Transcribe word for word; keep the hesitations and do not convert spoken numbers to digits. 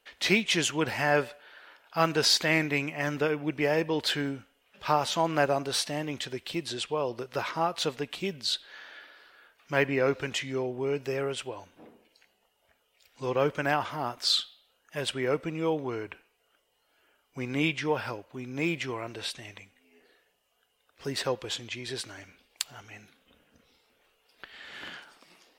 Teachers would have understanding, and they would be able to pass on that understanding to the kids as well, that the hearts of the kids may be open to your word there as well. Lord, open our hearts as we open your word. We need your help. We need your understanding. Please help us in Jesus' name. Amen.